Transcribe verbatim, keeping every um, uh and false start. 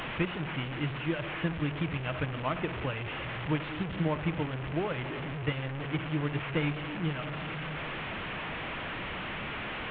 efficiency is just simply keeping up in the marketplace, which keeps more people employed than if you were to stay, you know,